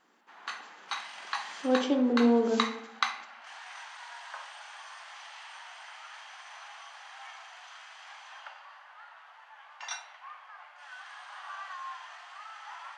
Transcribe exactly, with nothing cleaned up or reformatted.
Очень много.